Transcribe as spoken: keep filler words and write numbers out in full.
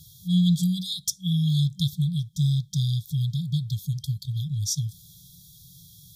you enjoyed it? I definitely did uh, find it a bit different talking about myself.